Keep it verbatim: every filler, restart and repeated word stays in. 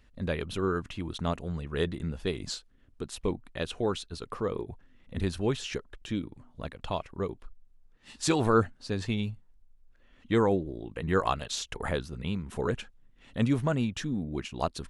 and I observed he was not only red in the face, but spoke as hoarse as a crow, and his voice shook, too, like a taut rope. "Silver," says he, "you're old, and you're honest, or has the name for it, and you've money, too, which lots of